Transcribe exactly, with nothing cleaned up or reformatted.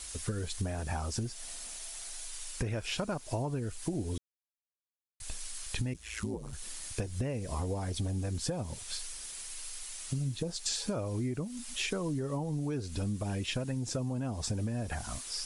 the first madhouses, they have shut up all their fools to make sure that they are wise men themselves. And just so, you don't show your own wisdom by shutting someone else in a madhouse.